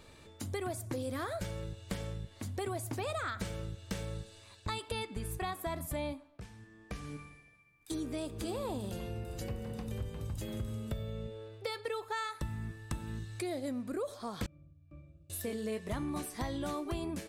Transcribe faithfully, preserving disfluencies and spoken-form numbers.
Pero espera, pero espera, hay que disfrazarse. ¿Y de qué? De bruja. ¿Qué bruja? Celebramos Halloween